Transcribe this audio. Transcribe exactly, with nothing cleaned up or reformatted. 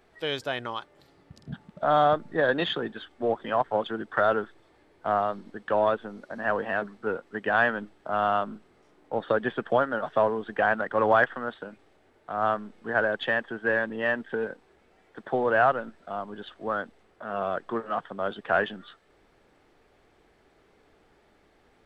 Thursday night? Um, yeah, initially just walking off, I was really proud of um, the guys and, and how we handled the, the game, and um, also disappointment. I felt it was a game that got away from us, and um, we had our chances there in the end to to pull it out, and um, we just weren't uh, good enough on those occasions.